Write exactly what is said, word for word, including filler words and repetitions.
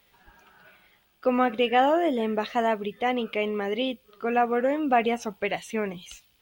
Como agregado de la embajada británica en Madrid, colaboró en varias operaciones.